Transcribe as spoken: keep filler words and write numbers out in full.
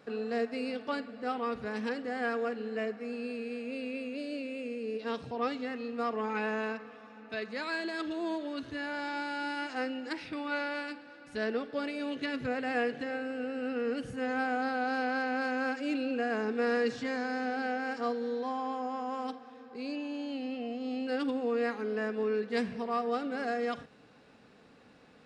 الذي قدر فهدى والذي أخرج المرعى فجعله غثاء أحوى سنقرئك فلا تنسى إلا ما شاء الله إنه يعلم الجهر وما يخفى.